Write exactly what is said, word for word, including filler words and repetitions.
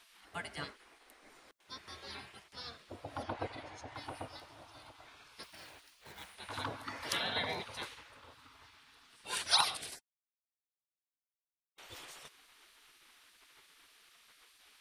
बढ़ जा।